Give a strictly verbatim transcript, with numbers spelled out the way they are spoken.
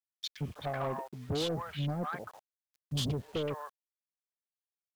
called Boris Michael. And he says,